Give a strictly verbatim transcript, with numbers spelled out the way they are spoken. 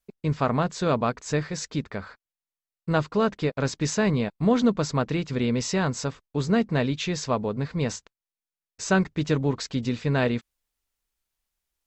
информацию об акциях и скидках. На вкладке «Расписание» можно посмотреть время сеансов, узнать наличие свободных мест. Санкт-Петербургский дельфинарий